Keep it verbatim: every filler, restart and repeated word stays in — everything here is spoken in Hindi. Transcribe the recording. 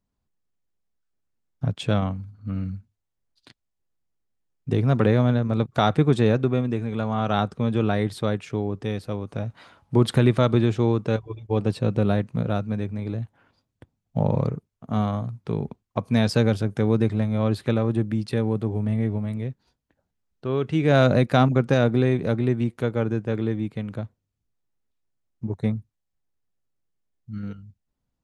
अच्छा। हम्म। देखना पड़ेगा। मैंने मतलब काफ़ी कुछ है यार दुबई में देखने के लिए। वहाँ रात को में जो लाइट्स वाइट शो होते हैं सब होता है। बुर्ज खलीफा पे जो शो होता है वो भी बहुत अच्छा होता है लाइट में रात में देखने के लिए। और हाँ तो अपने ऐसा कर सकते हैं वो देख लेंगे, और इसके अलावा जो बीच है वो तो घूमेंगे ही घूमेंगे। तो ठीक है, एक काम करते हैं, अगले अगले वीक का कर देते हैं, अगले वीकेंड का बुकिंग। हम्म।